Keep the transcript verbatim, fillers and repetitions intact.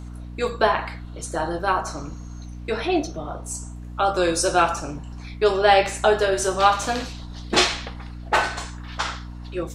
Your back is that of Aten. Your handbars are those of Aten. Your legs are those of Aten. Your